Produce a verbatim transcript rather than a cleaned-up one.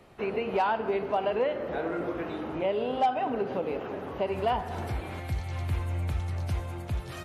இது யார் வேட்பாளர் எல்லாமே உங்களுக்கு சொல்லிடுறேன். சரிங்களா?